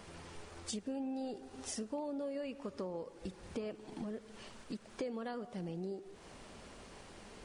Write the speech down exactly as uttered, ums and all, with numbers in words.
自分に都合の良いことを言ってもら、言ってもらうために